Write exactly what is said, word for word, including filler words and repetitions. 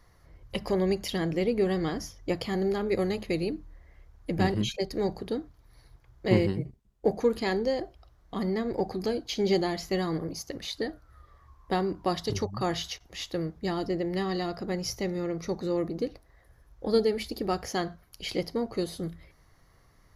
ekonomik trendleri göremez. Ya kendimden bir örnek vereyim. E, Hı Ben hı. işletme okudum. Hı E, hı. Okurken de annem okulda Çince dersleri almamı istemişti. Ben başta Hı çok hı. karşı çıkmıştım. Ya dedim ne alaka, ben istemiyorum, çok zor bir dil. O da demişti ki bak sen işletme okuyorsun.